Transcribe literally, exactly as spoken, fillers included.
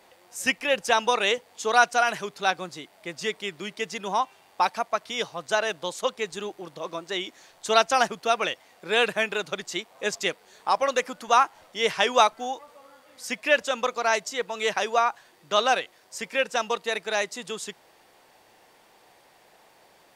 Secrete chamber रे चोरा चालाण हेउथला गंजी केजी कि दुई केजी नुह पाखापाखी हजार दस केजी रु ऊर्ध्व गंजेई चोरा चालाण हेउथला बेले रेड हैंड रे धरिछि एसटीएफ। आपण देखुथुबा ये हाइवा को सिक्रेट चैम्बर कराइछि एवं ये हाइवा डॉलर सिक्रेट चैम्बर तैयारी कराइछि जो